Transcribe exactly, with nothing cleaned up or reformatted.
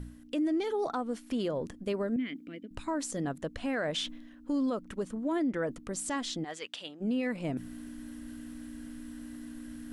In the middle of a field, they were met by the parson of the parish, who looked with wonder at the procession as it came near him.